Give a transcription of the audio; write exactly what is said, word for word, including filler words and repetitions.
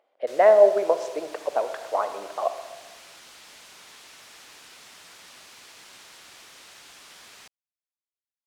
And now we must think about climbing up.